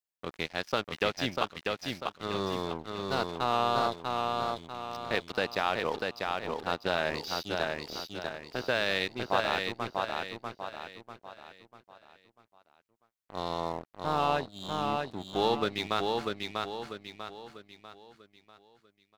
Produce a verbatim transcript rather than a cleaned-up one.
OK， 还算比较近吧，比较近吧。嗯，那他他他也不在加州，不在加州，他在他在西南，他在内华达州，内华达州，内华达州，内华达州，内华达州。哦，他以赌博闻名吗？博文明吗？博文明吗？博文明吗？博文明吗？博文明吗？